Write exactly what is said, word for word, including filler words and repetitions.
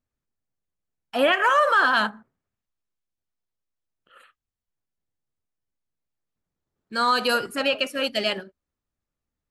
¡Era Roma! No, yo sabía que eso era italiano.